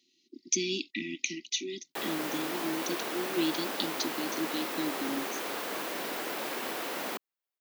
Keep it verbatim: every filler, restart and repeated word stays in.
They are captured and then wounded or ridden into battle by barbarians.